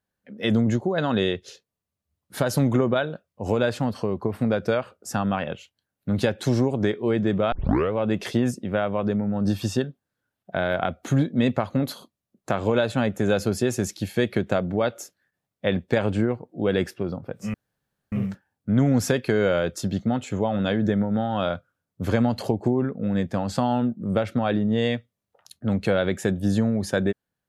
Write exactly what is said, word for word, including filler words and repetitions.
Et donc, du coup, ouais, non, les façon globale, relation entre cofondateurs, c'est un mariage. Donc, il y a toujours des hauts et des bas. Il va y avoir des crises, il va y avoir des moments difficiles. Euh, à plus, mais par contre, ta relation avec tes associés, c'est ce qui fait que ta boîte, elle perdure ou elle explose, en fait. Mmh. Nous, on sait que, euh, typiquement, tu vois, on a eu des moments euh, vraiment trop cool où on était ensemble, vachement alignés. Donc, euh, avec cette vision où ça dé...